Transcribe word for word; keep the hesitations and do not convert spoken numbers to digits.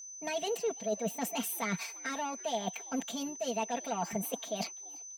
Na i fynd rhywbryd wythnos nesa ar ôl deg, ond cyn deuddeg o'r gloch yn sicr.